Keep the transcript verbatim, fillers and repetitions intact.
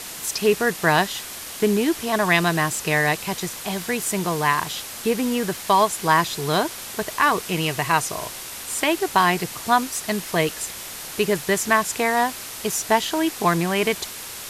Its tapered brush, the new Panorama Mascara catches every single lash, giving you the false lash look without any of the hassle. Say goodbye to clumps and flakes, because this mascara is specially formulated to